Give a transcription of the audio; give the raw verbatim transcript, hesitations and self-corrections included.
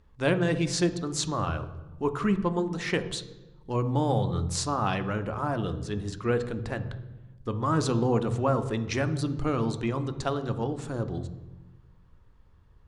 There may he sit and smile, or creep among the ships, or mourn and sigh round islands in his great content, the miser lord of wealth in gems and pearls beyond the telling of all fables.